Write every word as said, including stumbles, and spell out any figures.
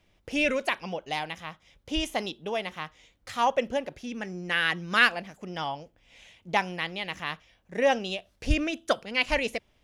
พี่รู้จักมาหมดแล้วนะคะพี่สนิทด้วยนะคะเขาเป็นเพื่อนกับพี่มานานมากแล้วนะคะคุณน้องดังนั้นเนี่ยนะคะเรื่องนี้พี่ไม่จบง่ายๆแค่รีเซพ